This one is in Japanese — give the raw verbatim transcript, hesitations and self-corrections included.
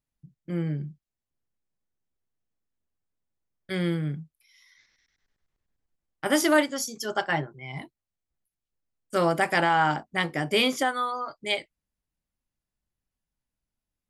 うん。うん。私割と身長高いのね。そう、だから、なんか電車のね、